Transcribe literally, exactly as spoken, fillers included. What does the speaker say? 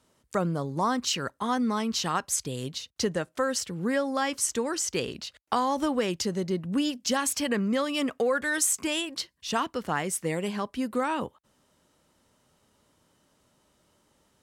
From the launch your online shop stage to the first real-life store stage, all the way to the did we just hit a million orders stage, Shopify's there to help you grow.